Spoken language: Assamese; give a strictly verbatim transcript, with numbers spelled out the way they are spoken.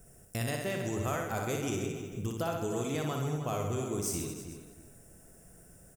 এনেতে বুঢ়াৰ আগেদিয়ে দুটা গৰলীয়া মানুহ পাৰ হৈ গৈছিল।